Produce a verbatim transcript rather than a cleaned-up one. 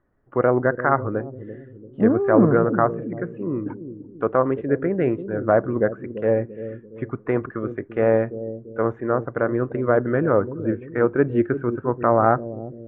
por alugar carro, né? Que você alugando o carro, você fica assim, totalmente independente, né? Vai pro lugar que você quer, fica o tempo que você quer. Então, assim, nossa, pra mim não tem vibe melhor. Inclusive, fica aí outra dica, se você for pra lá,